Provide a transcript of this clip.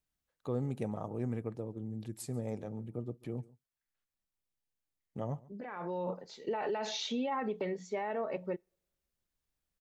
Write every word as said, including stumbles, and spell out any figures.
Come mi chiamavo? Io mi ricordavo col mio indirizzo email, non mi ricordo più, no? Bravo, c- la, la scia di pensiero è quella